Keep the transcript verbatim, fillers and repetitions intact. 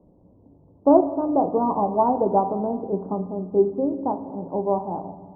First, some background on why the government is compensating such an overhaul.